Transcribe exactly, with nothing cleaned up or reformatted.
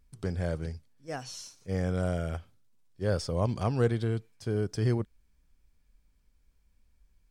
we've been having. Yes. And uh, yeah, so I'm I'm ready to to to hear what.